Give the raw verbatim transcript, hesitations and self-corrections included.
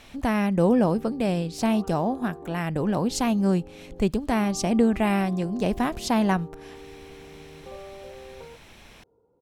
chúng ta đổ lỗi vấn đề sai chỗ hoặc là đổ lỗi sai người thì chúng ta sẽ đưa ra những giải pháp sai lầm.